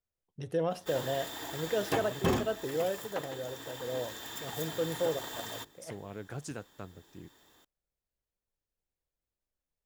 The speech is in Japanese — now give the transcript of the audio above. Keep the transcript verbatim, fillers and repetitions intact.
出てましたよね。昔からケンカだって言われてたのは言われてたけど、いや、本当にそうだったんだっそう、て。あれガチだったんだっていう。